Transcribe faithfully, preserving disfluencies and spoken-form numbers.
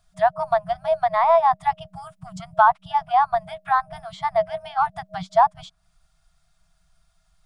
यात्रा को मंगलमय मनाया। यात्रा के पूर्व पूजन पाठ किया गया मंदिर प्रांगण उषा नगर में और तत्पश्चात विश्व